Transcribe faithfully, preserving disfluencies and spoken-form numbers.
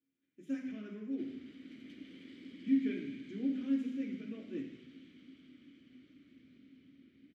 It's that kind of a rule. You can do all kinds of things, but not this.